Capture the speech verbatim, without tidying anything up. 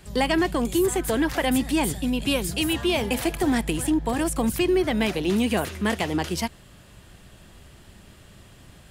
La gama con quince tonos para mi piel. Y mi piel. Y mi piel. Efecto mate y sin poros con Fit Me de Maybelline New York. Marca de maquillaje.